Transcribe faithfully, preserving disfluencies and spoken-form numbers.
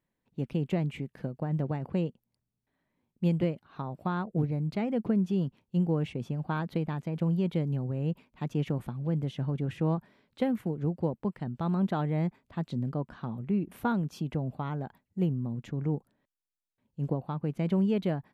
也可以赚取可观的外汇。面对好花无人摘的困境，英国水仙花最大栽种业者纽维，他接受访问的时候就说，政府如果不肯帮忙找人，他只能够考虑放弃种花了，另谋出路。英国花卉栽种业者